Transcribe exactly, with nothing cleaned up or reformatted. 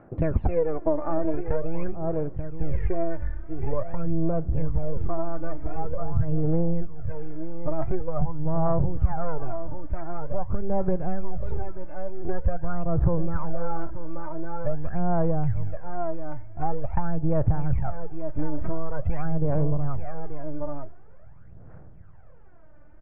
تفسير القرآن الكريم للشيخ محمد بن صالح العثيمين رحمه الله تعالى. وكنا بالأمس نتدارس معنا الآية الحادية عشر من سورة آل عمران.